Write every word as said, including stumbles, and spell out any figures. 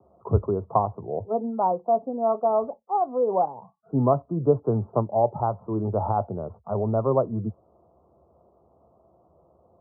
quickly as possible. Ridden by thirteen-year-old girls everywhere. She must be distanced from all paths leading to happiness. I will never let you be...